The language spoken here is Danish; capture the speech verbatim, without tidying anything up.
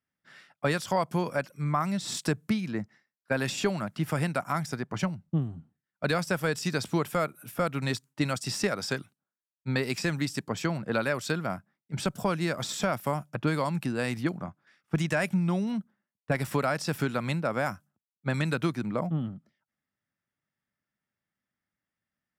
Og jeg tror på, at mange stabile relationer, de forhindrer angst og depression. Mm. Og det er også derfor, jeg tit har spurgt, før, før du diagnostiserer dig selv med eksempelvis depression eller lavt selvværd, jamen så prøv lige at sørge for, at du ikke er omgivet af idioter. Fordi der er ikke nogen, der kan få dig til at føle dig mindre værd, medmindre du har givet dem lov. Mm.